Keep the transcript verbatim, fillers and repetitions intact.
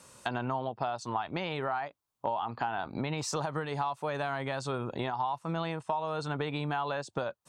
and a normal person like me, right? Or I'm kind of mini celebrity halfway there, I guess, with, you know, half a million followers and a big email list, but